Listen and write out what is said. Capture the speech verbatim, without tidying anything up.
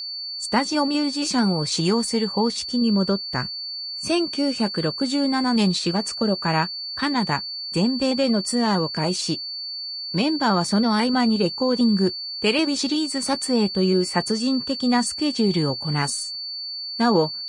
スタジオミュージシャンを使用する方式に戻った。せんきゅうひゃくろくじゅうななねんしがつ頃からカナダ、全米でのツアーを開始。メンバーはその合間にレコーディング、テレビシリーズ撮影という殺人的なスケジュールをこなす。なお、